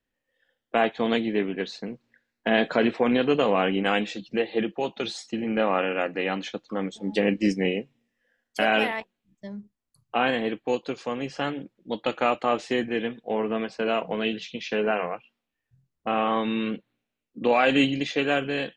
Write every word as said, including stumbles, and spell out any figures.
Belki ona gidebilirsin. Ee, Kaliforniya'da da var yine aynı şekilde Harry Potter stilinde var herhalde yanlış hatırlamıyorsam gene Disney'in. Çok Eğer merak ettim. aynen Harry Potter fanıysan mutlaka tavsiye ederim. Orada mesela ona ilişkin şeyler var. Am, doğayla ilgili şeyler de